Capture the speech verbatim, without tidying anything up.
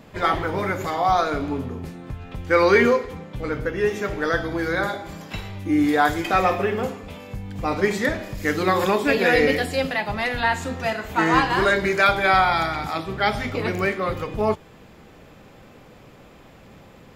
Las mejores fabadas del mundo. Te lo digo por experiencia, porque la he comido ya. Y aquí está la prima, Patricia, que tú la conoces. Que yo la invito siempre a comer la super fabada. Tú la invitaste a, a tu casa y comimos ahí con nuestro esposo.